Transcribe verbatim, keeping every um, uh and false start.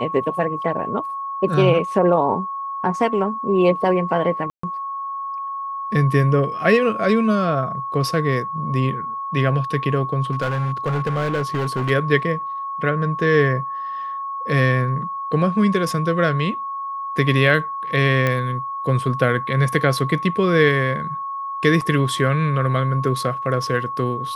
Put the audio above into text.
de tocar guitarra, ¿no? Que Ajá. quiere solo hacerlo y está bien padre también. Entiendo. Hay, un- hay una cosa que, di- digamos, te quiero consultar en- con el tema de la ciberseguridad, ya que realmente, eh, como es muy interesante para mí, te quería eh, consultar, en este caso, ¿qué tipo de, qué distribución normalmente usas para hacer tus